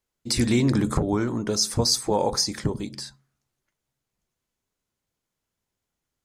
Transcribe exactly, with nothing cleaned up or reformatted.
Ethylenglycol und das Phosphoroxychlorid.